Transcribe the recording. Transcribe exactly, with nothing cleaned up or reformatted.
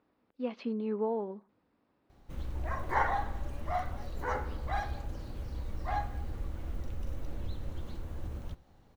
Yet he knew all.